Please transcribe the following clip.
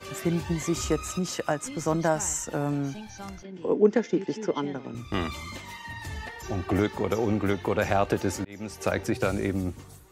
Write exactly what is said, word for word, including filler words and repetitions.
Finden sich jetzt nicht als besonders ähm, unterschiedlich zu anderen. Hm. Und Glück oder Unglück oder Härte des Lebens zeigt sich dann eben